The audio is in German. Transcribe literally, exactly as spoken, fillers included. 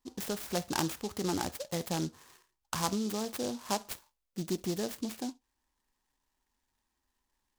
Ist das vielleicht ein Anspruch, den man als Eltern haben sollte, hat? Wie geht dir das, Muster?